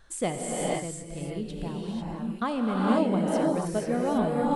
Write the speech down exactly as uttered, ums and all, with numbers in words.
said, said the page, bowing. I am in no one's service but your own.